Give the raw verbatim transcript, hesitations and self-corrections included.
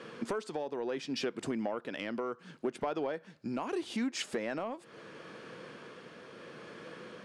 First of all, the relationship between Mark and Amber, which, by the way, not a huge fan of.